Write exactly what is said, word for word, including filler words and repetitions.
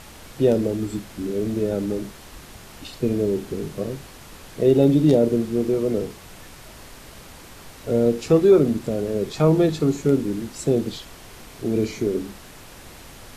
Bir yandan müzik dinliyorum, bir yandan işlerine bakıyorum falan. Eğlenceli, yardımcı oluyor bana. Ee, çalıyorum bir tane, evet. Çalmaya çalışıyorum diyelim. İki senedir uğraşıyorum.